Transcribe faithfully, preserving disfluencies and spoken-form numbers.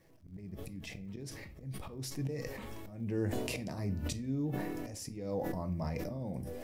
made a few changes, and posted it under Can I Do S E O on My Own?